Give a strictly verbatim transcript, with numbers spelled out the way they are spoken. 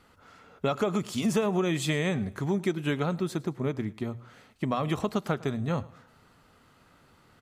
아까 그 긴 사연 보내주신 그분께도 저희가 한돈 세트 보내드릴게요. 이렇게 마음이 좀 헛헛할 때는요.